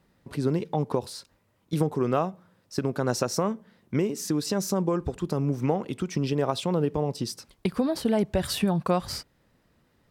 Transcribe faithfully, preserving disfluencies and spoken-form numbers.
emprisonné en Corse. Ivan Colonna, c'est donc un assassin, mais c'est aussi un symbole pour tout un mouvement et toute une génération d'indépendantistes. Et comment cela est perçu en Corse ?